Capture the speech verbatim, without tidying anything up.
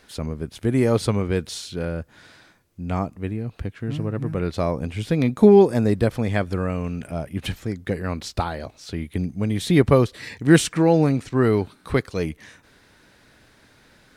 Some of it's video, some of it's uh, not video, pictures mm-hmm. or whatever, but it's all interesting and cool. And they definitely have their own, uh, you've definitely got your own style. So you can, when you see a post, if you're scrolling through quickly,